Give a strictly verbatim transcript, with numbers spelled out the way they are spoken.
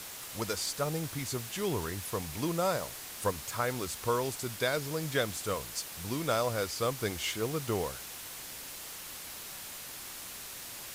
with a stunning piece of jewelry from Blue Nile. From timeless pearls to dazzling gemstones, Blue Nile has something she'll adore.